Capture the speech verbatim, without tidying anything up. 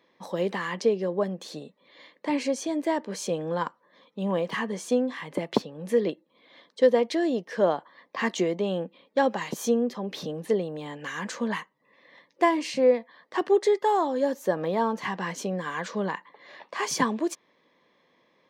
回答这个问题，但是现在不行了，因为他的心还在瓶子里。就在这一刻，他决定要把心从瓶子里面拿出来，但是他不知道要怎么样才把心拿出来，他想不起